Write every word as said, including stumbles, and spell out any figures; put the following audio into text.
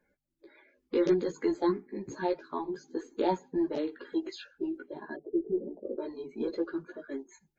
Während des gesamten Zeitraums des Ersten Weltkriegs schrieb er Artikel und organisierte Konferenzen.